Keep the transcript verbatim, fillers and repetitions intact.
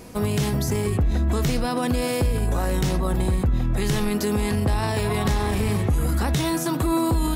Me M C, what people bonnet, why am I bonnet? Please let me to me and die if you're not here. You were catching some cruise.